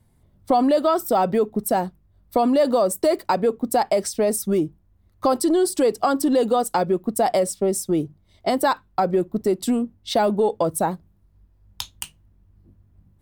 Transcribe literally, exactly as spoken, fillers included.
From Lagos to Abeokuta. From Lagos, take Abeokuta Expressway. Continue straight onto Lagos-Abeokuta Expressway. Enter Abeokuta through Sango Ota.